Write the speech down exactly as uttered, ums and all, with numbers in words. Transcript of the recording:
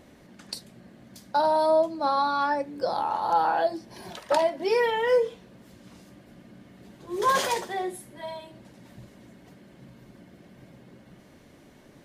Oh my gosh. Baby, look at this thing.